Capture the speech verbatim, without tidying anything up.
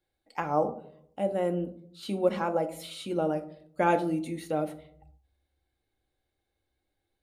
out, and then she would have, like, Sheila, like, gradually do stuff